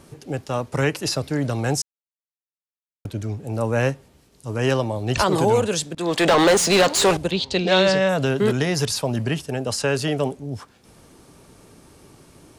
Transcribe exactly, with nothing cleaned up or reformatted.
Met dat project is natuurlijk dat mensen moeten doen en dat wij, dat wij helemaal niks moeten doen. Aanhoorders bedoelt u dan? Mensen die dat soort berichten lezen? Ja, ja, ja de, de lezers van die berichten. Hè, dat zij zien van... Oeh,